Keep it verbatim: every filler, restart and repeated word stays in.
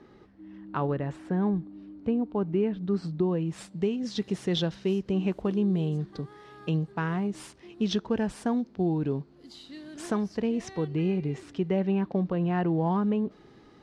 A oração tem o poder dos dois, desde que seja feita em recolhimento, em paz e de coração puro. São três poderes que devem acompanhar o homem